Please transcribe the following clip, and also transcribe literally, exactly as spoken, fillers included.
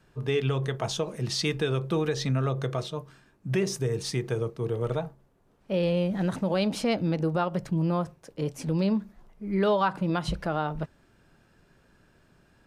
de lo que pasó el siete de octubre, sino lo que pasó desde el siete de octubre, ¿verdad? אנחנו רואים שמדובר בתמונות, צילומים, לא רק ממה שקרה.